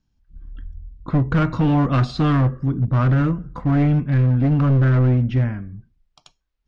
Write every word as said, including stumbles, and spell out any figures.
Coca-Cola are served with butter, cream and lingonberry jam.